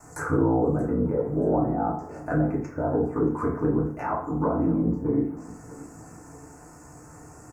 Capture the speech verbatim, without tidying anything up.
cool and they didn't get worn out and they could travel through quickly without running into